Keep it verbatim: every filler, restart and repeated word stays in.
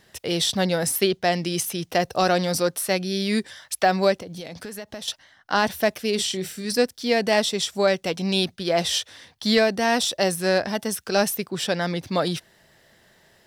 és nagyon szépen díszített, aranyozott szegélyű, aztán volt egy ilyen közepes árfekvésű fűzött kiadás, és volt egy népies kiadás, ez, hát ez klasszikusan, amit ma is